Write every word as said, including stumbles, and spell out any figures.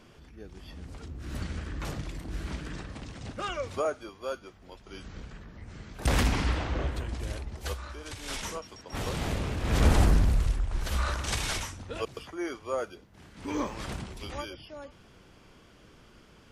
Следующий. Сзади, сзади, смотрите. Да спереди не страшно, там сзади. Пошли сзади. Уже здесь.